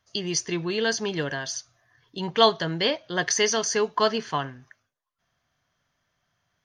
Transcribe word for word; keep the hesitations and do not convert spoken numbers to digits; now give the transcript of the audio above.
i distribuir les millores. Inclou també l'accés al seu codi font.